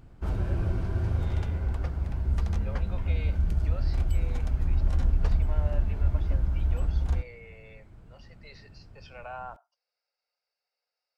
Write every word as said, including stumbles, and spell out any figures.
Lo único que yo sí que he visto un poquito así más libros más sencillos, eh, no sé, te, te sonará